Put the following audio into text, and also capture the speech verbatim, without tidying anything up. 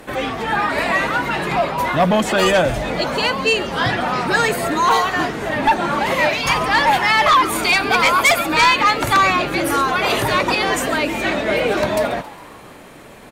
Y'all both say yes. It can't be really small. It doesn't matter if it's stamina. If it's this big, I'm sorry, I cannot. twenty seconds, like...